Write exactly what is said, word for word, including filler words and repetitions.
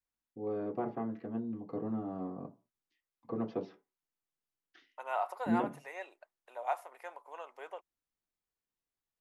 وبعرف اعمل كمان مكرونه مكرونه بصلصه. انا اعتقد ان انا عملت لا. اللي هي ال- لو عارفه قبل كده المكرونه البيضاء.